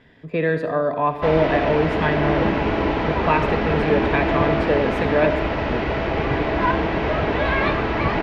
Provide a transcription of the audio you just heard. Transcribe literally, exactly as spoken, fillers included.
Applicators are awful. I always find the, the plastic things you attach on to cigarettes